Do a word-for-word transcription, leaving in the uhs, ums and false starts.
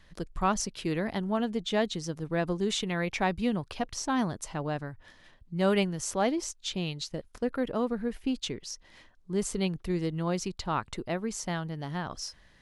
The prosecutor and one of the judges of the Revolutionary Tribunal kept silence, however, noting the slightest change that flickered over her features, listening through the noisy talk to every sound in the house.